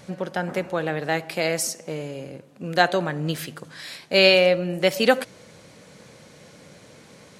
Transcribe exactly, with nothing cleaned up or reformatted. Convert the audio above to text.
Importante, pues la verdad es que es eh, un dato magnífico. Eh, deciros que